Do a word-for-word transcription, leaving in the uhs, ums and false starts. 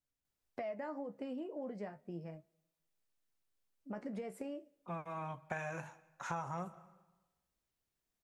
पैदा होते ही उड़ जाती है, मतलब जैसे। आ, पै हाँ हाँ।